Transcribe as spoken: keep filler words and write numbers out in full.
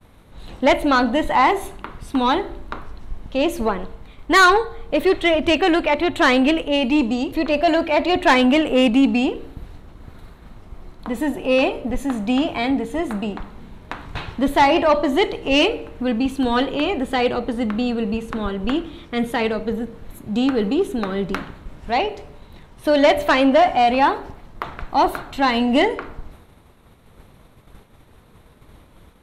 Let's mark this as small case one. Now, if you take a look at your triangle A D B, if you take a look at your triangle A D B, this is A, this is D and this is B. The side opposite A will be small a, the side opposite B will be small b, and side opposite D will be small d, right? So let's find the area of triangle